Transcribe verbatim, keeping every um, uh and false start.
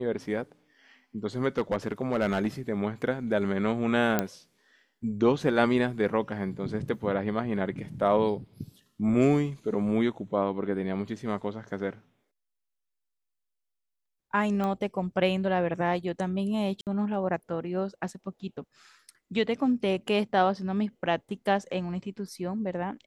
universidad. Entonces me tocó hacer como el análisis de muestras de al menos unas doce láminas de rocas. Entonces te podrás imaginar que he estado muy, pero muy ocupado porque tenía muchísimas cosas que hacer. Ay, no, te comprendo, la verdad. Yo también he hecho unos laboratorios hace poquito. Yo te conté que he estado haciendo mis prácticas en una institución, ¿verdad?